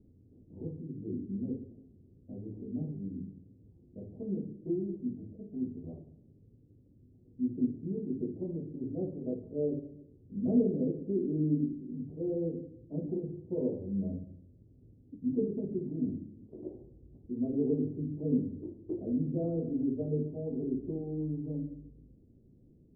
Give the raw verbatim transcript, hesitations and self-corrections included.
refuserez, mais à votre mari, la première chose qu'il vous proposera. Nous sommes sûrs que cette première chose-là sera très malhonnête et très inconforme. Nous connaissons ces goûts, ces malheureux fripons, à l'usage de ne jamais prendre les choses